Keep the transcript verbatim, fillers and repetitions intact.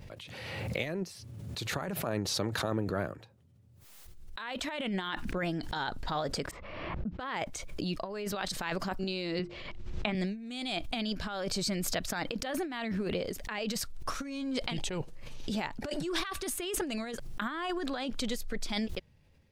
and to try to find some common ground. I try to not bring up politics, but you always watch the five o'clock news, and the minute any politician steps on, it doesn't matter who it is. I just cringe. And, Me too. Yeah, but you have to say something, whereas I would like to just pretend it